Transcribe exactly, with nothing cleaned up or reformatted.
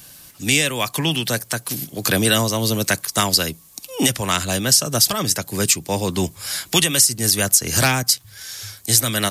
mieru a kľudu, tak, tak okrem iného samozrejme, tak naozaj neponáhľajme sa, dá spravíme si takú väčšiu pohodu. Budeme si dnes viacej hrať, neznamená